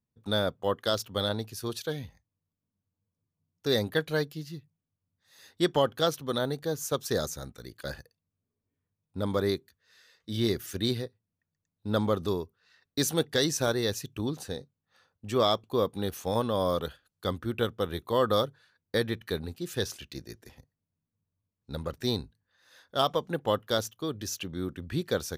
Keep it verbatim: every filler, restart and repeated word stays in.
اپنا پوڈکاسٹ بنانے کی سوچ رہے ہیں تو اینکر ٹرائی کیجیے۔ یہ پوڈکاسٹ بنانے کا سب سے آسان طریقہ ہے۔ نمبر ایک، یہ فری ہے۔ نمبر دو، اس میں کئی سارے ایسے ٹولز ہیں جو آپ کو اپنے فون اور کمپیوٹر پر ریکارڈ اور ایڈٹ کرنے کی فیسلٹی دیتے ہیں۔ نمبر تین، آپ اپنے پوڈ کاسٹ کو ڈسٹریبیوٹ بھی کر